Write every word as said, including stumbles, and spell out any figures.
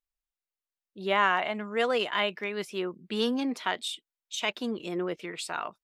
Yeah, and really, I agree with you. Being in touch, checking in with yourself.